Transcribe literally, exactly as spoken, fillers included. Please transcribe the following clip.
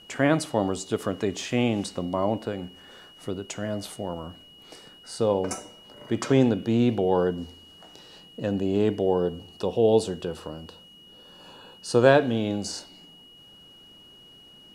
transformer is different. They changed the mounting for the transformer. So between the B board and the A board, the holes are different. So that means